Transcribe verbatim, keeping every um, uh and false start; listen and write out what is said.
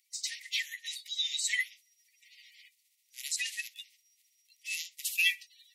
Its temperature is below zero. How does that happen? Well, in fact,